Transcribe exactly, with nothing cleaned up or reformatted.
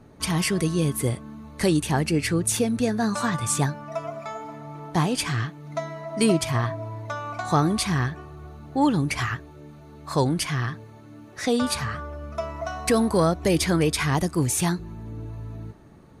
茶树的叶子可以调制出千变万化的香，白茶、绿茶、黄茶、乌龙茶、红茶、黑茶，中国被称为茶的故乡。